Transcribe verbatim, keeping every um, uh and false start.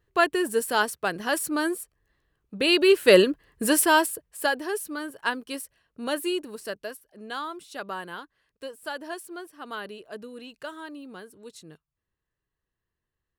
پتہٕ زٕ ساس پنداہَس منٛز بیبی فلم زٕ ساس سداہَس منٛز امہِ کِس مزید وصعتس نام شبانہ تہٕ سداہَس منٛز ہماری ادھوری کہانی منٛز وٕچھنہٕ۔